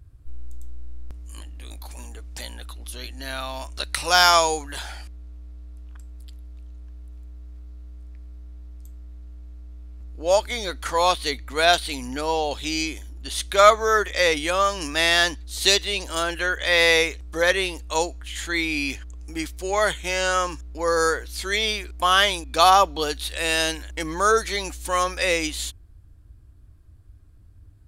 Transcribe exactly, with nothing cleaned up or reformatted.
I'm doing Queen of Pentacles right now. The Cloud. Walking across a grassy knoll, he discovered a young man sitting under a spreading oak tree. Before him were three fine goblets, and emerging from a